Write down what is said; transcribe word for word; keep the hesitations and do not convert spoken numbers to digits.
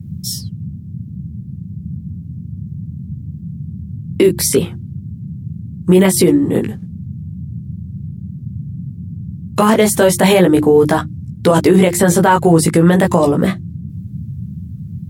Yksi. Minä synnyn. kahdestoista helmikuuta tuhatyhdeksänsataakuusikymmentäkolme.